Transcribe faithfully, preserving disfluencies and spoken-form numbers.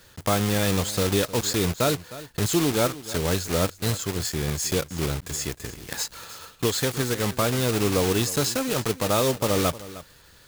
España, en Australia Occidental. En su lugar, se va a aislar en su residencia durante siete días. Los jefes de campaña de los laboristas se habían preparado para la